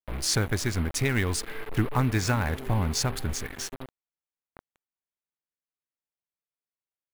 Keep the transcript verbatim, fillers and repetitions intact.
surfaces and materials through undesired foreign substances.